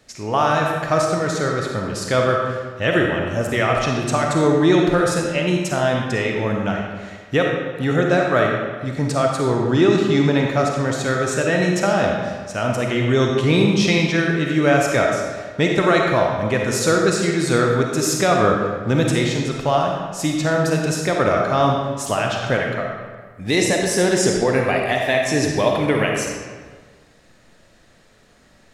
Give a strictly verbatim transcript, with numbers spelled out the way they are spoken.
It's live customer service from Discover. Everyone has the option to talk to a real person anytime, day or night. Yep, you heard that right. You can talk to a real human in customer service at any time. Sounds like a real game changer if you ask us. Make the right call and get the service you deserve with Discover. Limitations apply. See terms at discover.com slash credit card. This episode is supported by F X's Welcome to Wrexham.